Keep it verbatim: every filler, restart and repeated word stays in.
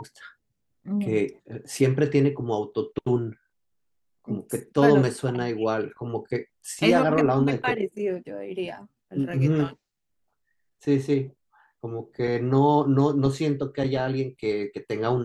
gusta, mm. que siempre tiene como autotune, como que todo bueno, me suena igual, como que sí agarro la onda. Es muy parecido, yo diría, el reggaetón. Uh-huh. Sí, sí, como que no, no, no siento que haya alguien que, que tenga un